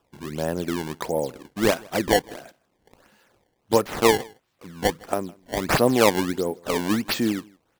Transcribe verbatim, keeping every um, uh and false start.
humanity and equality. Yeah, I get that. But for but on, on some level, you go, are we to